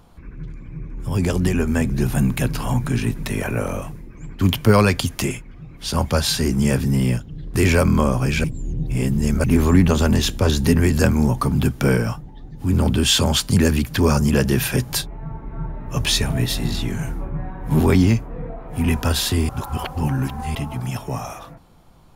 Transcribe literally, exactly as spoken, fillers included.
Regardez le mec de vingt-quatre ans que j'étais alors. Toute peur l'a quitté, sans passé ni avenir, déjà mort et jamais. Et il évolue dans un espace dénué d'amour comme de peur, où n'ont de sens ni la victoire ni la défaite. Observez ses yeux. Vous voyez, il est passé dans le nez du miroir.